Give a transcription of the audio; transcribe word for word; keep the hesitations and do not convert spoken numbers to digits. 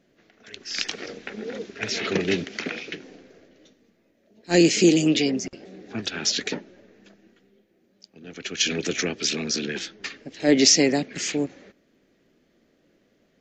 Thanks. Thanks for coming in. How are you feeling, Jamesy? Fantastic. I'll never touch another drop as long as I live. I've heard you say that before.